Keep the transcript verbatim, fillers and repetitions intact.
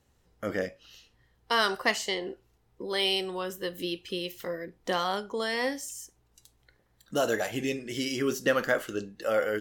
Okay. Um, question. Lane was the V P for Douglas. The other guy. He didn't. He, he was Democrat for the. Or